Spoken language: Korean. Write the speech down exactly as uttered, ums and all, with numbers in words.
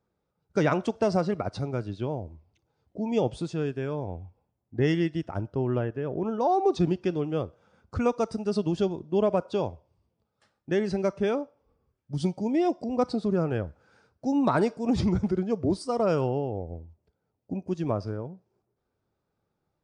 그러니까 양쪽 다 사실 마찬가지죠. 꿈이 없으셔야 돼요. 내일이 안 떠올라야 돼요. 오늘 너무 재밌게 놀면 클럽 같은 데서 노셔, 놀아봤죠? 내일 생각해요? 무슨 꿈이에요? 꿈 같은 소리 하네요. 꿈 많이 꾸는 인간들은요, 못 살아요. 꿈꾸지 마세요.